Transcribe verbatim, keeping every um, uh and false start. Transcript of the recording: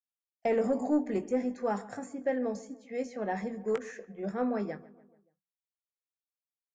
Elle regroupe les territoires principalement situés sur la rive gauche du Rhin moyen.